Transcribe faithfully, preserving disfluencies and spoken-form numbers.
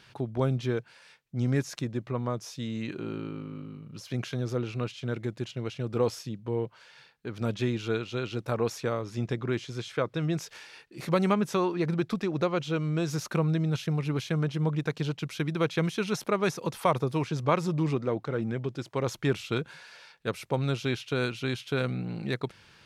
ku błędzie niemieckiej dyplomacji yy, zwiększenia zależności energetycznej właśnie od Rosji, bo w nadziei, że, że, że ta Rosja zintegruje się ze światem, więc chyba nie mamy co jak gdyby tutaj udawać, że my ze skromnymi naszymi możliwościami będziemy mogli takie rzeczy przewidywać. Ja myślę, że sprawa jest otwarta. To już jest bardzo dużo dla Ukrainy, bo to jest po raz pierwszy. Ja przypomnę, że jeszcze, że jeszcze jako